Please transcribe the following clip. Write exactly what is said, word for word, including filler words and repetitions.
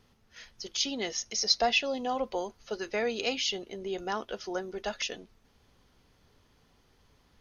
The genus is especially notable for the variation in the amount of limb reduction.